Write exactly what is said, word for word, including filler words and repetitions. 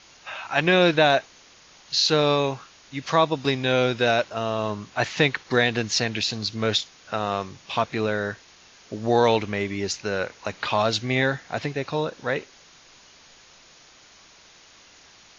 I know that, so you probably know that um, I think Brandon Sanderson's most um, popular world maybe is the, like, Cosmere, I think they call it, right?